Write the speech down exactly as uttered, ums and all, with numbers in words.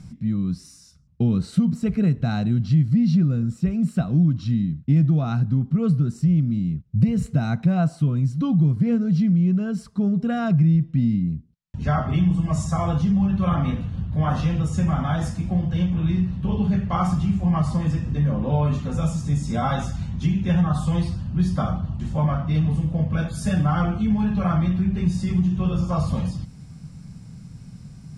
O subsecretário de Vigilância em Saúde, Eduardo Prosdocimi, destaca ações do governo de Minas contra a gripe. Já abrimos uma sala de monitoramento com agendas semanais que contemplam ali todo o repasse de informações epidemiológicas, assistenciais, de internações no estado, de forma a termos um completo cenário e monitoramento intensivo de todas as ações.